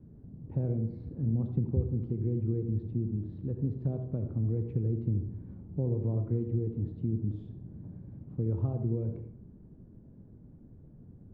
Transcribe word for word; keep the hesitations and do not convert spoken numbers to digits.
Parents, and most importantly, graduating students, let me start by congratulating all of our graduating students for your hard work